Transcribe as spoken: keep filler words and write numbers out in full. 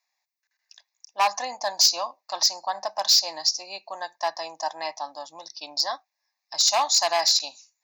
L'altra intenció, que el cinquanta per cent estigui connectat a Internet el dos mil quinze, això serà així.